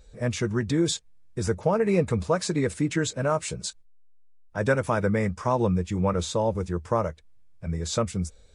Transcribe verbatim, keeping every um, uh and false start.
and should reduce, is the quantity and complexity of features and options. Identify the main problem that you want to solve with your product, and the assumptions